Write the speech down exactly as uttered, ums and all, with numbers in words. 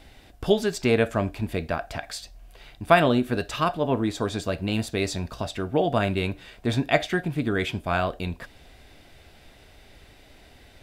pulls its data from config.txt. And finally, for the top-level resources like namespace and cluster role binding, there's an extra configuration file in